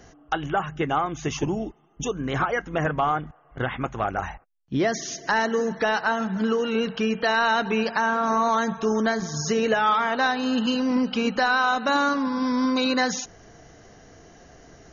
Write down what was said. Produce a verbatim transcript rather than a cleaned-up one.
अल्लाह के नाम से शुरू जो निहायत मेहरबान रहमत वाला है। यस्अलुका अहलुल किताबि अन तुनज़्ज़िल अलैहिम किताबन मिनस